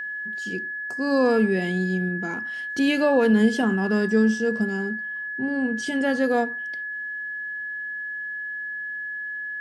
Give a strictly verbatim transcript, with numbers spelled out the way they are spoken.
几个原因吧。第一个我能想到的就是可能，嗯，现在这个